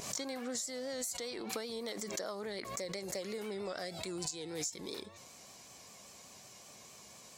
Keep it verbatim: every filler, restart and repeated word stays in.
Sini berusaha setiap upaya nak tutup aurat. Kadang-kadang memang ada ujian macam ni.